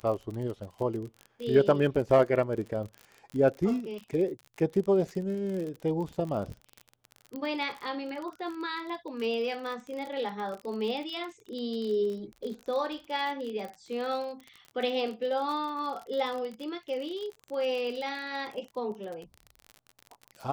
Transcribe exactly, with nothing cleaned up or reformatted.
Estados Unidos, en Hollywood. Sí. Y yo también pensaba que era americano. ¿Y a ti, okay. ¿qué, qué tipo de cine te gusta más? Bueno, a mí me gusta más la comedia, más cine relajado, comedias y históricas y de acción. Por ejemplo, la última que vi fue la Cónclave. Ah,